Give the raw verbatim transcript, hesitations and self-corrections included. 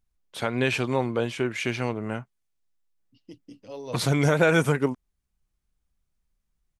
Sen ne yaşadın oğlum? Ben hiç öyle bir şey yaşamadım ya. Allah Allah. Sen nerelerde takıldın?